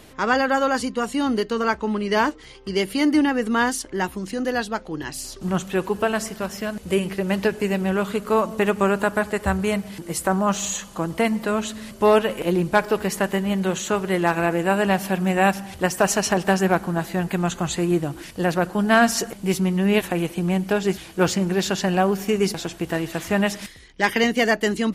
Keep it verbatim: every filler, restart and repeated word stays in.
Ha valorado la situación de toda la comunidad y defiende una vez más la función de las vacunas. Nos preocupa la situación de incremento epidemiológico, pero por otra parte también estamos contentos por el impacto que está teniendo sobre la gravedad de la enfermedad las tasas altas de vacunación que hemos conseguido. Las vacunas disminuyen fallecimientos, los ingresos en la U C I y las hospitalizaciones. La Gerencia de Atención